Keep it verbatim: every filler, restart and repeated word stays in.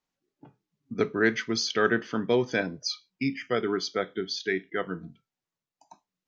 The bridge was started from both ends, each by the respective state government.